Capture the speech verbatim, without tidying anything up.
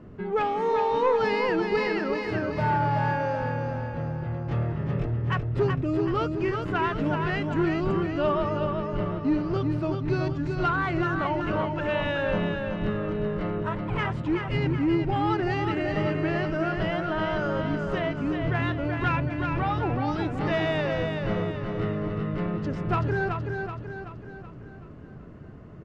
Rolling will survive. I took a look inside your bedroom door. You look so good just lying on your bed. I asked you if you wanted any rhythm and love. You said you'd rather rock and roll instead. Just talking about